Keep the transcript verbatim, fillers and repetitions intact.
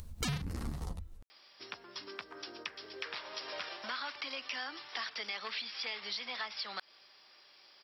Maroc Télécom, partenaire officiel de Génération